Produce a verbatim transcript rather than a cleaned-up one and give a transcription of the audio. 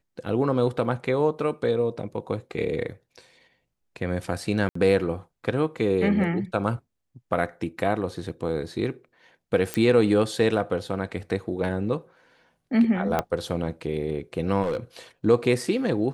Alguno me gusta más que otro, pero tampoco es que, que me fascina verlos. Creo que me Ujú. gusta más practicarlo, si se puede decir. Prefiero yo ser la persona que esté jugando que a Ujú. la persona que, que no. Lo que sí me gusta